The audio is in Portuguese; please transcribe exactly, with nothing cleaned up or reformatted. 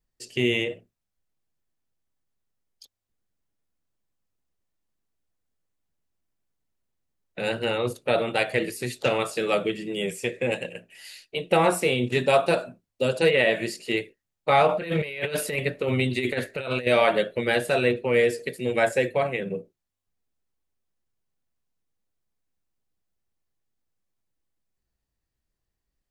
que aham, para não dar aquele sustão assim logo de início. Então, assim, de Dota- Dostoiévski, qual é o primeiro assim que tu me indicas para ler? Olha, começa a ler com esse que tu não vai sair correndo.